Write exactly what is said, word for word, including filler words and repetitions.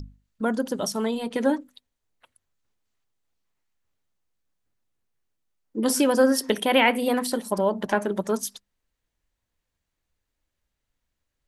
برضو بتبقى صينية كده. بصي، بطاطس بالكاري عادي، هي نفس الخطوات بتاعة البطاطس.